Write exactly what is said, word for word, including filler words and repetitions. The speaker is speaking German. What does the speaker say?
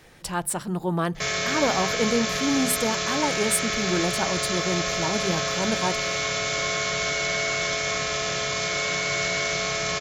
Tatsachenroman, aber auch in den Krimis der allerersten Pingoletta-Autorin Claudia Conrad